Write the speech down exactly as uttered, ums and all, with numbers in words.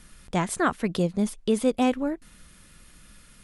That's not forgiveness, is it, Edward?